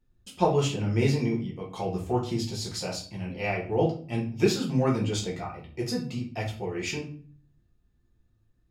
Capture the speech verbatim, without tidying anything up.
Published an amazing new ebook called The Four Keys to Success in an A I World, and this is more than just a guide. It's a deep exploration